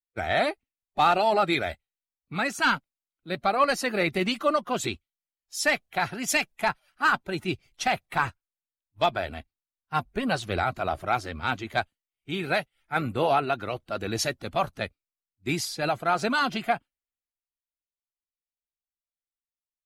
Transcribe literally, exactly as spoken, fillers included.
Eh? Parola di re. Maestà, le parole segrete dicono così. Secca, risecca, apriti, cecca. Va bene. Appena svelata la frase magica, il re andò alla grotta delle sette porte, disse la frase magica